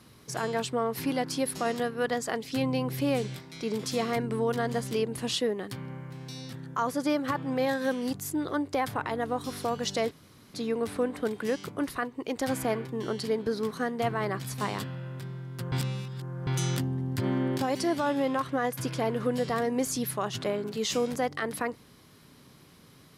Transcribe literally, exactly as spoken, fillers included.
Das Engagement vieler Tierfreunde würde es an vielen Dingen fehlen, die den Tierheimbewohnern das Leben verschönern. Außerdem hatten mehrere Miezen und der vor einer Woche vorgestellte junge Fundhund Glück und fanden Interessenten unter den Besuchern der Weihnachtsfeier. Heute wollen wir nochmals die kleine Hundedame Missy vorstellen, die schon seit Anfang